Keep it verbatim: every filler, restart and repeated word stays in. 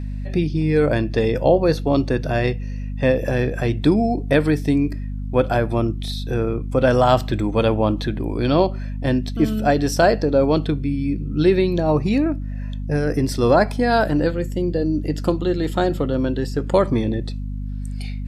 happy here, and they always want that I I, I do everything what I want, uh, what I love to do, what I want to do, you know. And mm. if I decide that I want to be living now here uh, in Slovakia and everything, then it's completely fine for them, and they support me in it.